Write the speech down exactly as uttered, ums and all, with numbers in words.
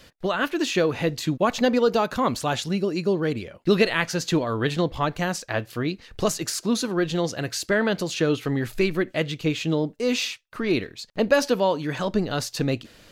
Well, after the show, head to watchnebula.com slash Legal Eagle Radio. You'll get access to our original podcast ad-free, plus exclusive originals and experimental shows from your favorite educational-ish creators. And best of all, you're helping us to make